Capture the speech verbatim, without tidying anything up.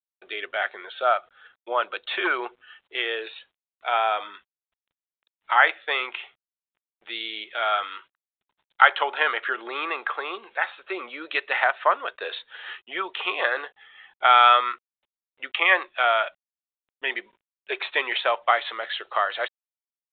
data backing this up. One, but two is um, I think the um, I told him, if you're lean and clean, that's the thing. You get to have fun with this. You can, um, you can uh, maybe extend yourself by some extra cars. I